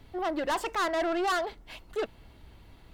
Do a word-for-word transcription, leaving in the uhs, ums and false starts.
วันหยุดราชการนะรู้หรือยังหยุด